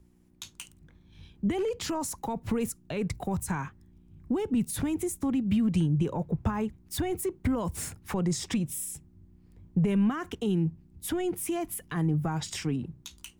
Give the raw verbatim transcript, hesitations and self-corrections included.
Daily Trust corporate headquarters wey be twenty-story building dey occupy twenty plots for the streets. Dem mark im twentieth anniversary.